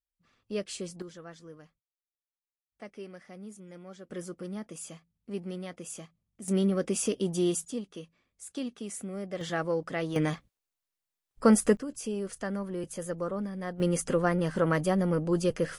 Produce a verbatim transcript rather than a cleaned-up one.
Як щось дуже важливе. Такий механізм не може призупинятися, відмінятися, змінюватися і діє стільки, скільки існує держава Україна. Конституцією встановлюється заборона на адміністрування громадянами будь-яких